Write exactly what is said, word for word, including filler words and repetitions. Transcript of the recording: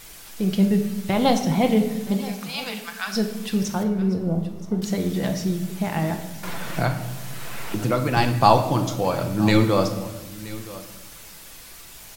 Det er en kæmpe ballast at have det, men alligevel, man kan også tyve til tredive minutter deltage i det og sige, her er jeg. Ja. Det er nok min egen baggrund, tror jeg. Du nævnte også